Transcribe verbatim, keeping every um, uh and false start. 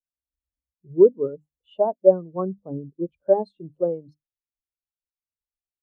Woodworth shot down one plane, which crashed in flames.